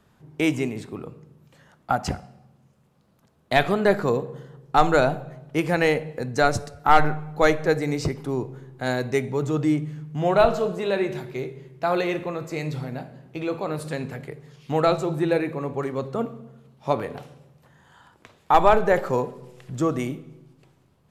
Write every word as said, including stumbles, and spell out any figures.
এই জিনিসগুলো। আচ্ছা, এখন দেখো আমরা এখানে জাস্ট আর কয়েকটা জিনিস একটু দেখব। যদি মোডালস অক্সিলারি থাকে তাহলে এর কোনো চেঞ্জ হয় না, এগুলো কনস্ট্যান্ট থাকে, মোডালস অক্সিলারির কোনো পরিবর্তন হবে না। আবার দেখো যদি